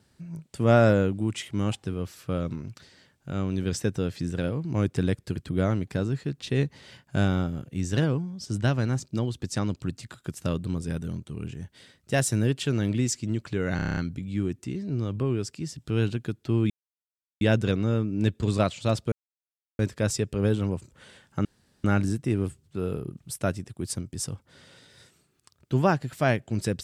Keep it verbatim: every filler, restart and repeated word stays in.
Това го учихме още в а, а, университета в Израел. Моите лектори тогава ми казаха, че а, Израел създава една много специална политика, като става дума за ядреното оръжие. Тя се нарича на английски nuclear ambiguity, но на български се превежда като ядрена непрозрачност. Аз така си я превеждам в анализите и в а, статиите, които съм писал. Това каква е концепцията?